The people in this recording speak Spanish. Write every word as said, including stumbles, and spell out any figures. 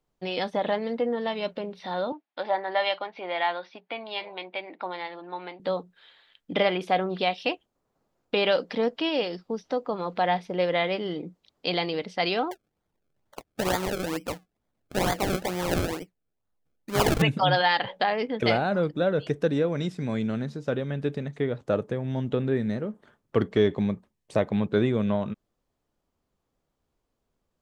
Ni o sea, realmente no lo había pensado, o sea, no lo había considerado. Sí tenía en mente en como en algún momento realizar un viaje, pero creo que justo como para celebrar el el aniversario, sería muy bonito. Sería como como muy muy recordar, ¿sabes? O sea, Claro, claro, es que estaría buenísimo y no necesariamente tienes que gastarte un montón de dinero, porque como, o sea, como te digo, no,